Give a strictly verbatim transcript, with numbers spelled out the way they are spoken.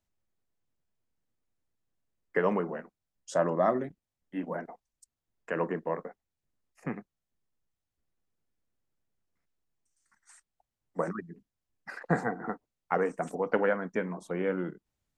Quedó muy bueno, saludable y bueno, que es lo que importa. Bueno, y- a ver, tampoco te voy a mentir, no soy el,